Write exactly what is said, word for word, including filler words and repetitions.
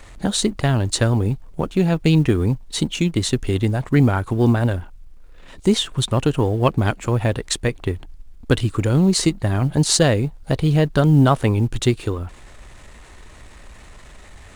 Now sit down and tell me what you have been doing since you disappeared in that remarkable manner." This was not at all what Mountjoy had expected, but he could only sit down and say that he had done nothing in particular.